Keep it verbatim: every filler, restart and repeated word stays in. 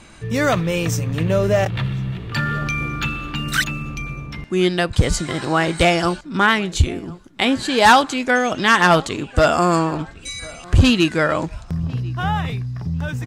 You're amazing, you know that? We end up catching it anyway. Damn, mind you, ain't she Algie girl? Not Algie, but um, Petey girl. Hi. How's it